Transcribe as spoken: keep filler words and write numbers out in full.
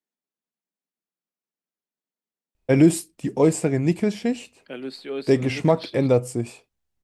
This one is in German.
Er löst die äußere Nickelschicht. Er löst die Der äußere Geschmack Mittelschicht. ändert sich.